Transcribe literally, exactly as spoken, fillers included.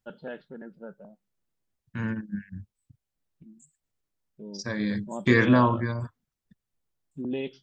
अच्छा एक्सपीरियंस रहता है। हम्म। हम्म, तो सही है। वहाँ पे क्या केरला हो गया। लेक्स